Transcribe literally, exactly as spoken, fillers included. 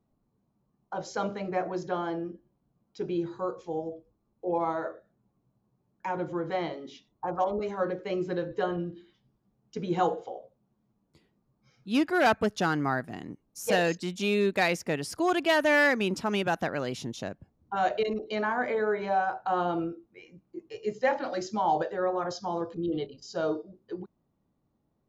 of something that was done to be hurtful or out of revenge. I've only heard of things that have done to be helpful. You grew up with John Marvin. So yes. Did you guys go to school together? I mean, tell me about that relationship. Uh, in, in our area, um, it, it's definitely small, but there are a lot of smaller communities. So we